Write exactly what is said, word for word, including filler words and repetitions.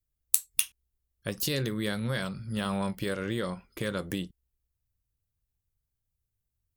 Acel i wi angwen nyango wang pyera aryo kelo abic.